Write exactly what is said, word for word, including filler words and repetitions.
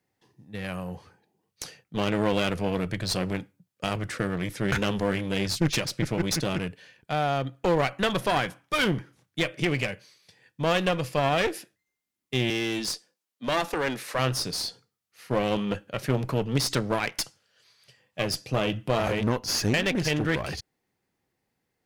Now, mine are all out of order because I went arbitrarily through numbering these just before we started. Um, all right, number five. Boom. Yep, here we go. My number five is Martha and Francis from a film called Mister Right, as played by I've not seen Anna Mister Kendrick. Right.